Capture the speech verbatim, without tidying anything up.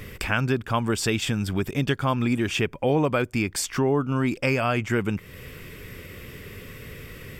Candid conversations with Intercom leadership all about the extraordinary A I-driven